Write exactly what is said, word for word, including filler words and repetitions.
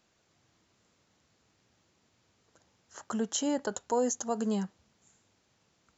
включи этот поезд в огне